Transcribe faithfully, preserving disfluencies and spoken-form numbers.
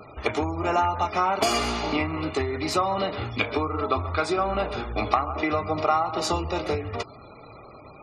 Eppure la Packard, niente visone, neppur d'occasione, un panfilo comprato sol per te.